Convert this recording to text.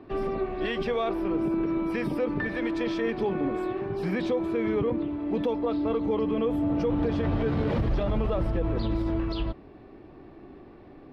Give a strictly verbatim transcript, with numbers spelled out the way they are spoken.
İyi ki varsınız. Siz sırf bizim için şehit oldunuz. Sizi çok seviyorum. Bu toprakları korudunuz. Çok teşekkür ediyorum canımız askerlerimiz.